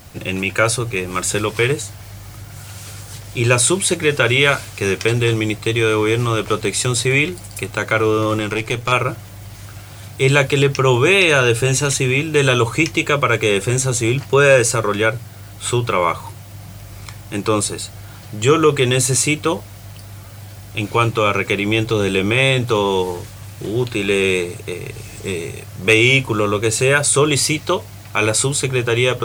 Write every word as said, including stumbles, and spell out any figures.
en mi caso, que es Marcelo Pérez, y la subsecretaría, que depende del Ministerio de Gobierno de Protección Civil, que está a cargo de don Enrique Parra, es la que le provee a Defensa Civil de la logística para que Defensa Civil pueda desarrollar su trabajo. Entonces, yo lo que necesito en cuanto a requerimientos de elementos, útiles, eh, eh, vehículos, lo que sea, solicito a la Subsecretaría de